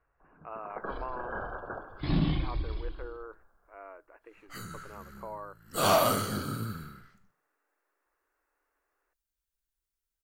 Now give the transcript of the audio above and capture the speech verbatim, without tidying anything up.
Uh, her mom out there with her. Uh, I think she was just flipping out of the car.